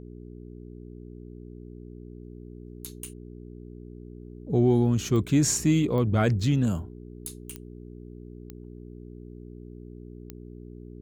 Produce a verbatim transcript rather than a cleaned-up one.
Òwòrùn-ṣòkí sí ọgbà jìnnà.